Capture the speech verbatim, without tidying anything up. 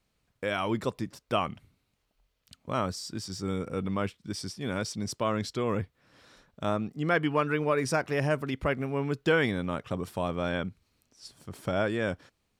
Yeah, we got it done. Wow, this is a, an emotion. This is, you know, it's an inspiring story. Um, you may be wondering what exactly a heavily pregnant woman was doing in a nightclub at five a.m. For fair, yeah.